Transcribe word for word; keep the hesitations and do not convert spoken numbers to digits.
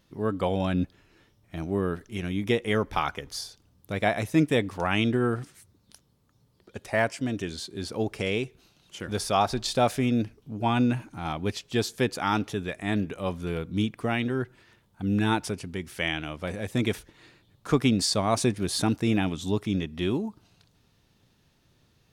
we're going, and we're, you know, you get air pockets. Like, I, I think that grinder attachment is, is okay. Sure. The sausage stuffing one, uh, which just fits onto the end of the meat grinder, I'm not such a big fan of. I, I think if cooking sausage was something I was looking to do,